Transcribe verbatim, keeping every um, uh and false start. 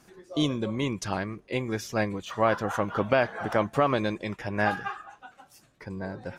In the meantime, English-language writers from Quebec became prominent in Canada.